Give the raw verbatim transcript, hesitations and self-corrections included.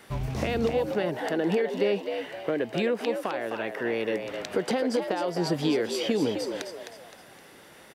Hey, I'm the Wolfman, and I'm here today around a beautiful fire that I created. For tens of thousands of years, humans